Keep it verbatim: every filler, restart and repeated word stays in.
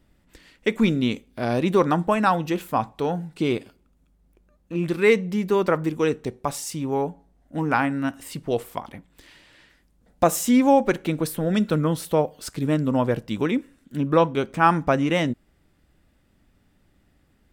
E quindi eh, ritorna un po' in auge il fatto che il reddito, tra virgolette, passivo online si può fare. Passivo perché in questo momento non sto scrivendo nuovi articoli, il blog campa di rendita